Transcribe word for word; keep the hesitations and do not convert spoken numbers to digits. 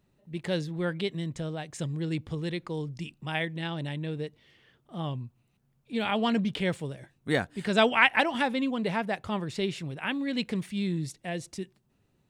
because we're getting into like some really political deep mired now. And I know that, um, you know, I want to be careful there. Yeah. Because I, I don't have anyone to have that conversation with. I'm really confused as to